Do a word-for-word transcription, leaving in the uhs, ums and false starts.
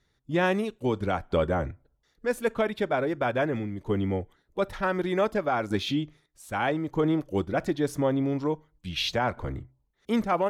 یعنی قدرت دادن. مثل کاری که برای بدنمون میکنیم و با تمرینات ورزشی سعی میکنیم قدرت جسمانیمون رو بیشتر کنیم. این توان